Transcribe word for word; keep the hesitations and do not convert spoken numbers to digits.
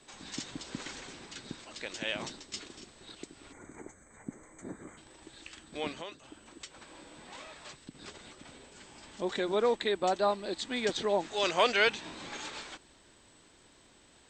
Fucking hell. One hunt. Okay, we're okay, madam. It's me, it's wrong. one hundred.